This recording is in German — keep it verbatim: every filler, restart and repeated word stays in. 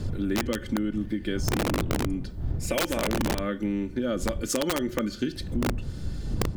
Leberknödel gegessen und Saumagen. Ja, Sa- Saumagen fand ich richtig gut.